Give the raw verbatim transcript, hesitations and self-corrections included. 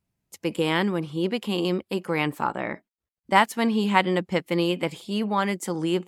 It began when he became a grandfather. That's when he had an epiphany that he wanted to leave